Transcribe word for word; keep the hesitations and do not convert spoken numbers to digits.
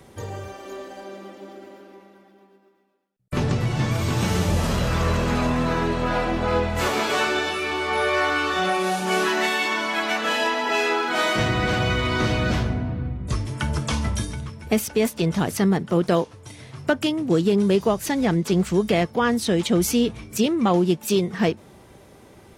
S B S 電台新聞報道，北京回應美國新任政府嘅關稅措施，指貿易戰係